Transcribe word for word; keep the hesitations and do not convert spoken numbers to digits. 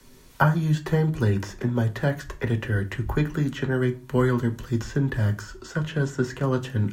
I use templates in my text editor to quickly generate boilerplate syntax, such as the skeleton